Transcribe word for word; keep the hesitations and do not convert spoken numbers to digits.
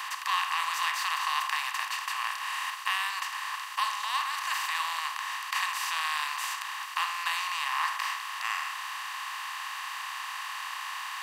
but I was like sort of half paying attention to it. And a lot of the film concerns a maniac